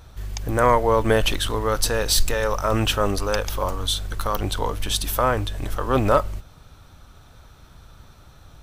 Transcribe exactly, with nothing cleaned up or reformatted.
And now our world matrix will rotate, scale and translate for us according to what we've just defined. And if I run that,